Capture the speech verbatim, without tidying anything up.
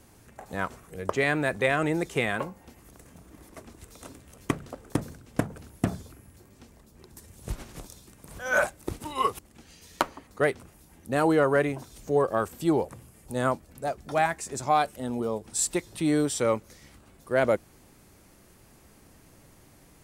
Now, I'm going to jam that down in the can. Great. Now we are ready for our fuel. Now, that wax is hot and will stick to you, so grab a